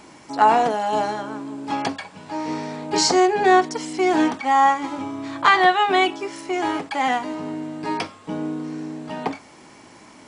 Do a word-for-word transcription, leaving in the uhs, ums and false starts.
our love. You shouldn't have to feel like that. I never make you feel like that.